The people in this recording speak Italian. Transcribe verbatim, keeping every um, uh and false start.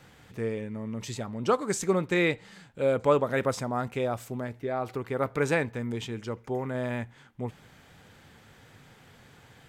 Non, non ci siamo. Un gioco che secondo te, eh, poi magari passiamo anche a fumetti e altro, che rappresenta invece il Giappone molto...